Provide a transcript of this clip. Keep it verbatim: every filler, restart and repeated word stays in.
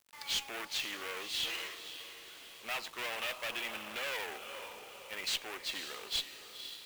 sports heroes. When I was growing up, I didn't even know any sports heroes.